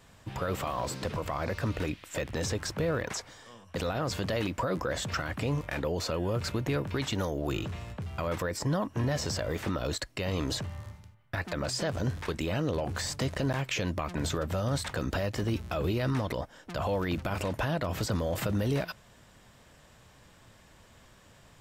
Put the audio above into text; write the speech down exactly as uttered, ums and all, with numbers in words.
profiles to provide a complete fitness experience. It allows for daily progress tracking and also works with the original Wii. However, it's not necessary for most games. At number seven, with the analog stick and action buttons reversed compared to the O E M model, the Hori Battle Pad offers a more familiar